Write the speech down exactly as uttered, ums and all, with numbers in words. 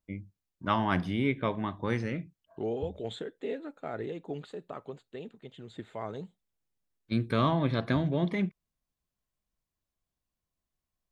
Dá uma dica, alguma coisa aí? Ô, com certeza, cara. E aí, como que você tá? Quanto tempo que a gente não se fala, hein? Então, já tem um bom tempo.